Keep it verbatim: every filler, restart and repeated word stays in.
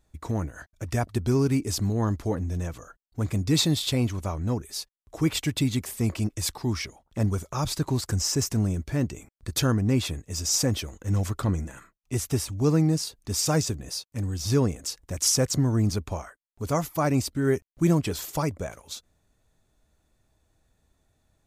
Corner. Adaptability is more important than ever. When conditions change without notice, quick strategic thinking is crucial. And with obstacles consistently impending, determination is essential in overcoming them. It's this willingness, decisiveness, and resilience that sets Marines apart. With our fighting spirit, we don't just fight battles.